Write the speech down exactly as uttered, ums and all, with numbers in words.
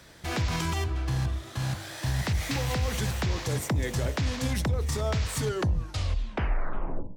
Может, кто-то снега и не ждет совсем.